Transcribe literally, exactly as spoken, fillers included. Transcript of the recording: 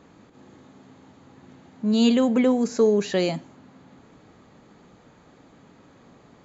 не люблю суши